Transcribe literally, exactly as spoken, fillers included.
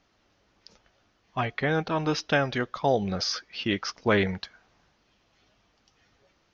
“I cannot understand your calmness,” he exclaimed.